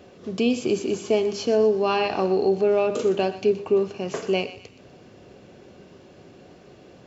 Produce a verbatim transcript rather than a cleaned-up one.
This is essential why our overall productive growth has lagged.